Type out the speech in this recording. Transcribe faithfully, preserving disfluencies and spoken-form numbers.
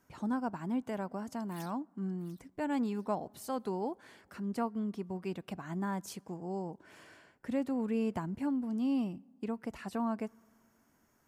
변화가 많을 때라고 하잖아요. 음, 특별한 이유가 없어도 감정 기복이 이렇게 많아지고, 그래도 우리 남편분이 이렇게 다정하게